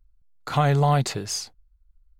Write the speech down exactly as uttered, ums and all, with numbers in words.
Cheilitis.